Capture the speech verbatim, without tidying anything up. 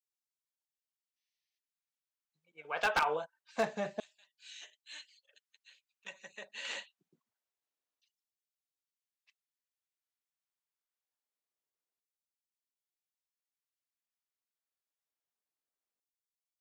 Cái gì, quả táo tàu à?